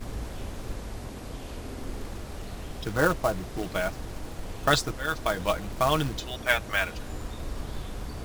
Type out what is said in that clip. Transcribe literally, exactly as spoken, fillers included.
To verify the toolpath, press the Verify button found in the Toolpath Manager.